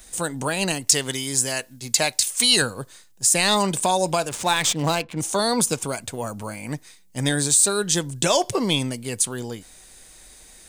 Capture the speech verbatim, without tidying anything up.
different brain activities that detect fear. The sound followed by the flashing light confirms the threat to our brain, and there's a surge of dopamine that gets released.